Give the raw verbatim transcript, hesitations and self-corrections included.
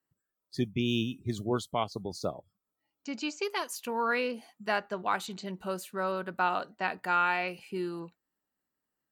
to be his worst possible self. Did you see that story that the Washington Post wrote about that guy who